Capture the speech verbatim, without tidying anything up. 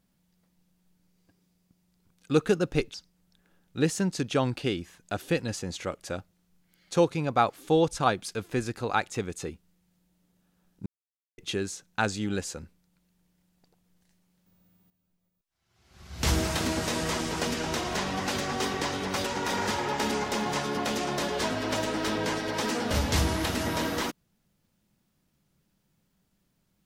Look at the pictures. Listen to John Keith, a fitness instructor, talking about four types of physical activity. Pictures as you listen.